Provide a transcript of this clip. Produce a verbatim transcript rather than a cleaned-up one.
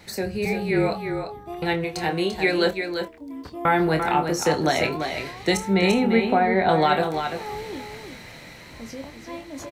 So here you're on your tummy, you're lift your lift arm with arm opposite, with opposite leg. leg. This may, this may require, require a lot of a lot of